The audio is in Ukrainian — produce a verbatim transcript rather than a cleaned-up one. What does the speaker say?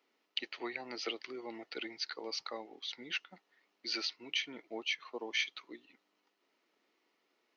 І твоя незрадлива материнська ласкава усмішка, і засмучені очі хороші твої.